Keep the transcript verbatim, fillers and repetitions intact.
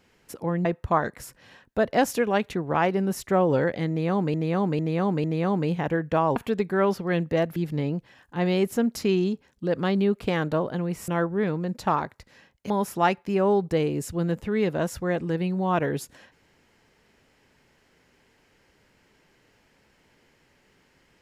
or parks. But Esther liked to ride in the stroller, and Naomi, Naomi, Naomi, Naomi had her doll. After the girls were in bed for the evening, I made some tea, lit my new candle, and we sat in our room and talked, almost like the old days when the three of us were at Living Waters.